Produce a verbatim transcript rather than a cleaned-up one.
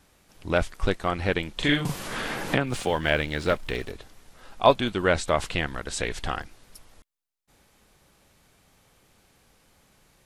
Left-click on heading two, and the formatting is updated. I'll do the rest off camera to save time.